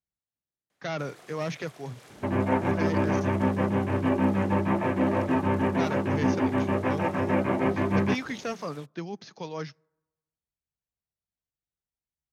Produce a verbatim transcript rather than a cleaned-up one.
Cara, eu acho que é cor. É, é assim. Cara, é excelente. É, é bem o que a gente tava falando, é um terror psicológico